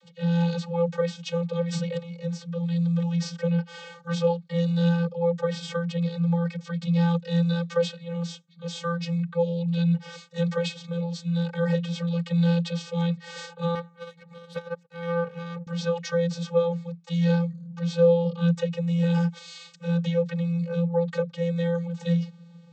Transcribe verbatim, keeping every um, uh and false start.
Uh, as oil prices jumped, obviously any instability in the Middle East is going to result in uh, oil prices surging and the market freaking out, and uh, precious, you know, a surge in gold and, and precious metals, and uh, our hedges are looking uh, just fine. Uh, really good moves out of uh, uh, Brazil trades as well, with the uh, Brazil uh, taking the uh, uh, the opening uh, World Cup game there with a